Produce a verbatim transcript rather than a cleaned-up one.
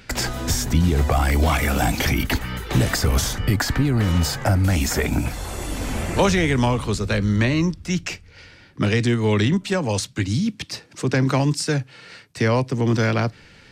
Steer by Wire Lenkung. Lexus. Experience amazing. Roger Jäger, Markus, an diesem Montag. Wir reden über Olympia. Was bleibt von dem ganzen Theater, das man da erlebt?